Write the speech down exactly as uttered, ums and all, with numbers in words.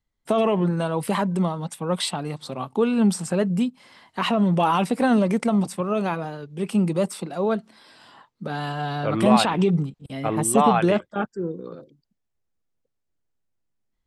استغرب ان لو في حد ما ما اتفرجش عليها بصراحه. كل المسلسلات دي احلى من بعض على فكره. انا جيت لما اتفرج على بريكنج باد في الاول ما ما الله كانش عليك، عاجبني، يعني حسيت الله البدايه عليك. بتاعته.